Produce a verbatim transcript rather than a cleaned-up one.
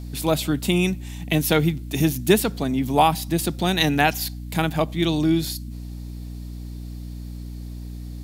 There's less routine. And so he, his discipline, you've lost discipline, and that's kind of helped you to lose